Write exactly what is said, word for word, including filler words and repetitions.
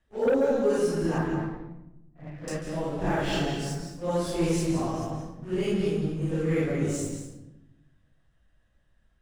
All was black, except for the parachutes, those facing off, blinking in the river mist.